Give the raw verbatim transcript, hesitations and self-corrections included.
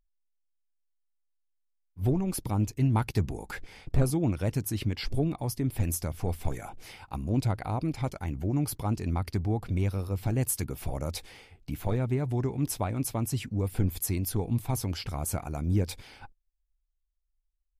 Wohnungsbrand in Magdeburg. Person rettet sich mit Sprung aus dem Fenster vor Feuer. Am Montagabend hat ein Wohnungsbrand in Magdeburg mehrere Verletzte gefordert. Die Feuerwehr wurde um zweiundzwanzig Uhr fünfzehn zur Umfassungsstraße alarmiert.